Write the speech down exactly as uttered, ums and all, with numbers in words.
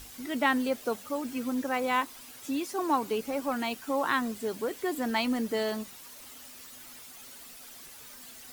गोदान लेपटपखौ दिहुनग्राया थि समाव दैथायहरनायखौ आं जोबोद गोजोन्नाय मोनदों।